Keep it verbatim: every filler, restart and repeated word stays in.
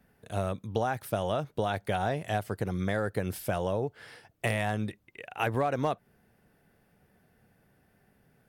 uh, black fella, black guy, African-American fellow, and I brought him up.